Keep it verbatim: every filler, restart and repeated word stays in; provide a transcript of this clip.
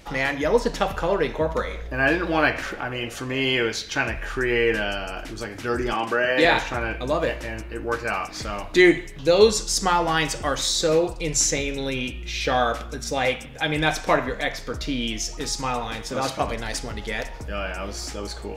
Man, yellow's a tough color to incorporate. And I didn't want to, I mean, for me, it was trying to create a, it was like a dirty ombre. Yeah, I was trying to, I love it. And it worked out, so. Dude, those smile lines are so insanely sharp. It's like, I mean, that's part of your expertise is smile lines, so that's, that's probably a nice one to get. Yeah, yeah, that was, that was cool.